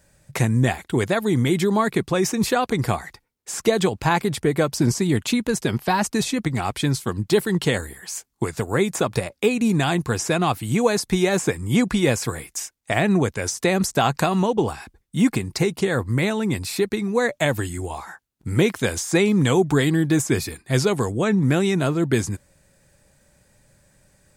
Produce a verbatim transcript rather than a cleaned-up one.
Connect with every major marketplace and shopping cart. Schedule package pickups and see your cheapest and fastest shipping options from different carriers, with rates up to eighty-nine percent off U S P S and U P S rates. And with the Stamps dot com mobile app, you can take care of mailing and shipping wherever you are. Make the same no-brainer decision as over one million other businesses.